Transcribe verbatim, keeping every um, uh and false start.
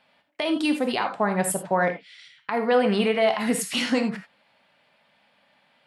Thank you for the outpouring of support. I really needed it. I was feeling